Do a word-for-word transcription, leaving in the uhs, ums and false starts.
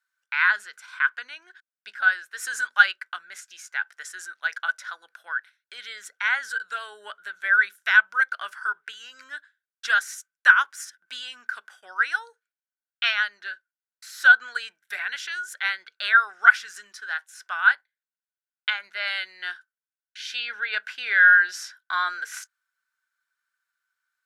as it's happening, because this isn't like a Misty Step, this isn't like a teleport. It is as though the very fabric of her being just stops being corporeal and suddenly vanishes, and air rushes into that spot, and then she reappears on the st-